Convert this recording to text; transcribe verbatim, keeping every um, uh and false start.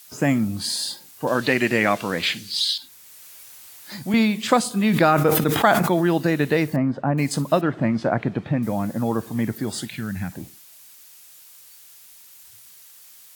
things for our day-to-day operations. We trust in you, God, but for the practical, real day-to-day things, I need some other things that I could depend on in order for me to feel secure and happy.